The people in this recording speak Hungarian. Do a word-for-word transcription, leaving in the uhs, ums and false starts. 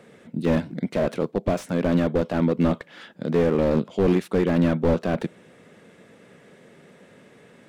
ugye keletről Popászna irányából támadnak, délről Horlivka irányából, tehát